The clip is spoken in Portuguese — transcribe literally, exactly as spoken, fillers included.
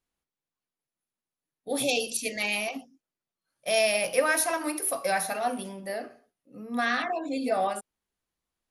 O hate, né? É, eu acho ela muito fo eu acho ela linda, maravilhosa.